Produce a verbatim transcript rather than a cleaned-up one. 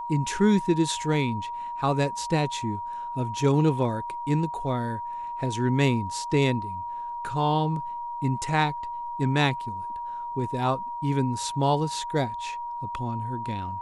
In truth, it is strange how that statue of Joan of Arc in the choir has remained standing, calm, intact, immaculate, without even the smallest scratch upon her gown.